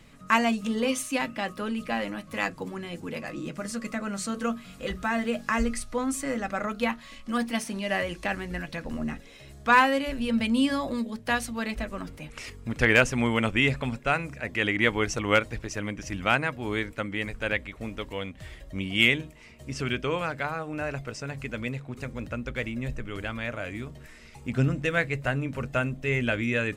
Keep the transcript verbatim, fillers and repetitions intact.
a la Iglesia Católica de nuestra comuna de Curacaví. Es por eso que está con nosotros el padre Alex Ponce de la parroquia Nuestra Señora del Carmen de nuestra comuna. Padre, bienvenido, un gustazo poder estar con usted. Muchas gracias, muy buenos días, ¿cómo están? Qué alegría poder saludarte, especialmente Silvana, poder también estar aquí junto con Miguel y sobre todo a cada una de las personas que también escuchan con tanto cariño este programa de radio y con un tema que es tan importante en la vida de